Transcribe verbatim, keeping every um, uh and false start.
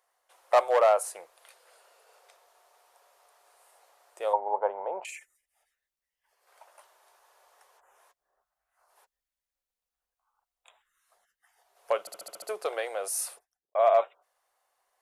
Pra morar assim. Tem algum lugar em mente? Pode ser também, mas. a-